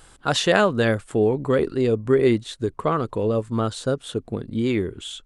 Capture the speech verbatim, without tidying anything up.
I shall therefore greatly abridge the chronicle of my subsequent years.